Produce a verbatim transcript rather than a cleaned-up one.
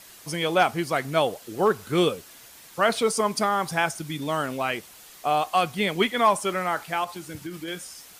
in your lap. He's like, no, we're good. Pressure sometimes has to be learned. Like, uh, again, we can all sit on our couches and do this